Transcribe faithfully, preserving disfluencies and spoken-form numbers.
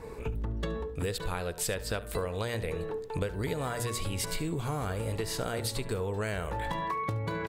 This pilot sets up for a landing, but realizes he's too high and decides to go around.